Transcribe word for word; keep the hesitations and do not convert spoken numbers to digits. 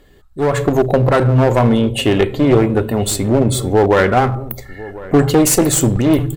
Eu acho que eu vou comprar novamente ele aqui, eu ainda tenho uns segundos, vou aguardar, porque aí se ele subir,